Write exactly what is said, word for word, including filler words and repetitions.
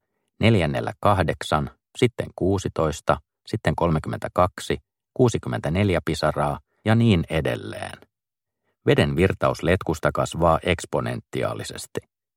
neljännellä kahdeksan, sitten kuusitoista, sitten kolmekymmentäkaksi, kuusikymmentäneljä pisaraa ja niin edelleen. Veden virtaus letkusta kasvaa eksponentiaalisesti.